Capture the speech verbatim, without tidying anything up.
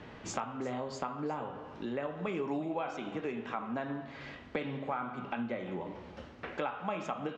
ซ้ำแล้วซ้ำเล่าแล้วไม่รู้ว่าสิ่งที่ตัวเองทำนั้นเป็นความผิดอันใหญ่หลวงกลับไม่สำนึก